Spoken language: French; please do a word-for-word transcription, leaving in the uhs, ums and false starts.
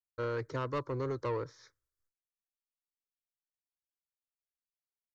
euh, Kaaba pendant le tawaf.